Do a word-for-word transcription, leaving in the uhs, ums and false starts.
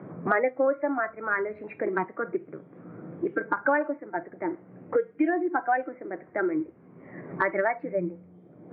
మన కోసం మాత్రమే ఆలోచించుకొని బతకొద్దు. ఇప్పుడు ఇప్పుడు పక్క వాళ్ళ కోసం బతుకుతాం, కొద్ది రోజులు పక్క వాళ్ళ కోసం బతుకుతామండి. ఆ తర్వాత చూడండి